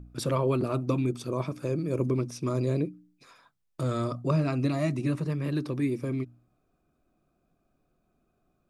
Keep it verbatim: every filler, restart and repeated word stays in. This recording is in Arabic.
بصراحة هو اللي عدى أمي بصراحة، فاهم؟ يا رب ما تسمعني يعني. آه واحد عندنا عادي كده فاتح محل طبيعي، فاهم؟